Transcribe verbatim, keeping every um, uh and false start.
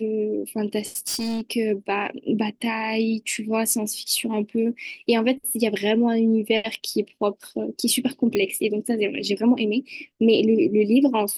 peu fantastique, euh, ba- bataille, tu vois, science-fiction un peu. Et en fait, il y a vraiment un univers qui est propre, euh, qui est super complexe. Et donc ça, j'ai j'ai vraiment aimé. Mais le, le livre en